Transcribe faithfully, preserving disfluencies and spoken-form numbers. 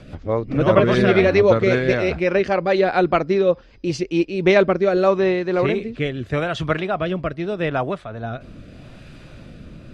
¿No, ¿No te parece significativo que, que, que Rijkaard vaya al partido y, y, y vea el partido al lado de, de Laurentiis? Sí, que el C E O de la Superliga vaya a un partido de la UEFA, de la...